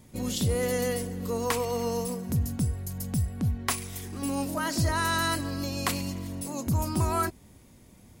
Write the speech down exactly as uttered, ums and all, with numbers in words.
Pusheko Mufashani Ukumon